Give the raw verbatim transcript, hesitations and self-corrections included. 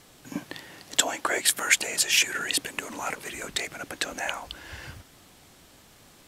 It's only Greg's first day as a shooter. He's been doing a lot of videotaping up until now.